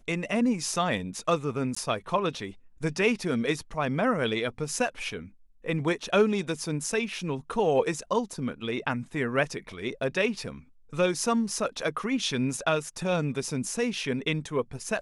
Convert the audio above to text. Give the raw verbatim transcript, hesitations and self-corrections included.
In any science other than psychology, the datum is primarily a perception, in which only the sensational core is ultimately and theoretically a datum, though some such accretions as turn the sensation into a perception